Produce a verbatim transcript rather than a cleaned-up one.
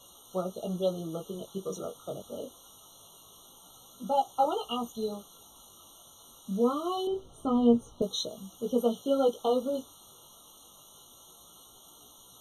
work and really looking at people's work critically. But I want to ask you, why science fiction? Because I feel like every